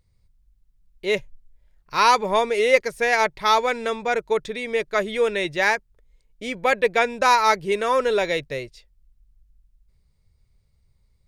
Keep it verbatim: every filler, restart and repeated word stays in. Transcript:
एह, आब हम एक सए अट्ठावन नम्बर कोठरीमे कहियो नहि जायब। ई बड्ड गन्दा आ घिनौन लगैत अछि।